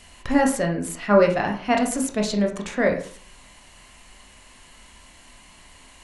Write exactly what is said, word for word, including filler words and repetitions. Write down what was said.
Persons, however, had a suspicion of the truth.